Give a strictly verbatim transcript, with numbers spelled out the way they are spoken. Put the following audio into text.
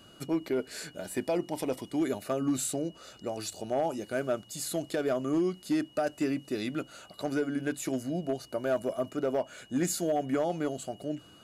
Donc euh, c'est pas le point fort de la photo. Et enfin le son, l'enregistrement, il y a quand même un petit son caverneux qui est pas terrible terrible. Alors, quand vous avez les lunettes sur vous, bon ça permet un peu, un peu d'avoir les sons ambiants, mais on se rend compte